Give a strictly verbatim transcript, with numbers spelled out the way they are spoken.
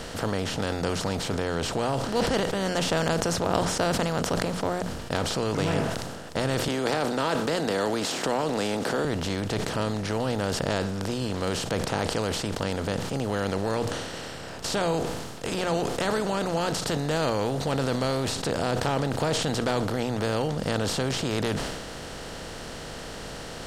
information, and those links are there as well. We'll put it in the show notes as well, so if anyone's looking for it. Absolutely. Right. And if you have not been there, we strongly encourage you to come join us at the most spectacular seaplane event anywhere in the world. So, you know, everyone wants to know one of the most uh, common questions about Greenville and associated